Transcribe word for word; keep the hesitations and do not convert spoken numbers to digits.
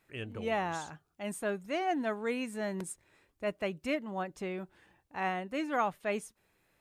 indoors. Yeah. And so then the reasons that they didn't want to, and these are all face